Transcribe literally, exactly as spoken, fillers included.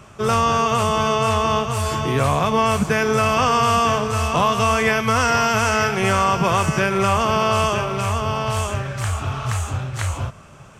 یا عبدالله آقای من یا عبدالله